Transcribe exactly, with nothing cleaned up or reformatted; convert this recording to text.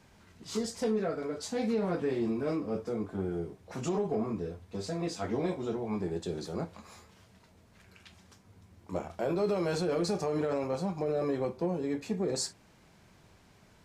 시스템이라든가 체계화되어 있는 어떤 그 구조로 보면 돼요. 생리작용의 구조로 보면 되겠죠, 여기서는. 엔도덤에서 여기서 덤이라는 것은 뭐냐면 이것도 이게 피부에